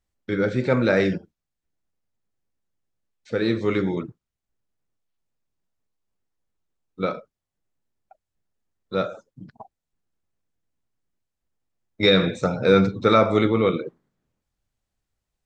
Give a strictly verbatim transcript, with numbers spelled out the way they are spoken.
بيبقى فيه كام لعيب فريق الفولي بول؟ لا. لا. جامد صح. اذا انت كنت تلعب فولي بول ولا ايه؟